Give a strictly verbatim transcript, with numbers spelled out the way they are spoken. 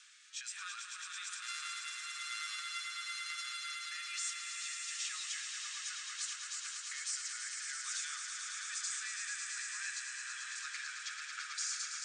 Just how much would it be? Any small ginger children never looked at most of us. Watch out. Mister Fade didn't like red. Like a giant crust.